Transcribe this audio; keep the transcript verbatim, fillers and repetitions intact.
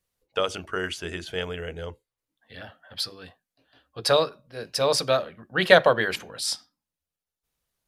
thoughts and prayers to his family right now. Yeah, absolutely. Well, tell tell us about recap our beers for us.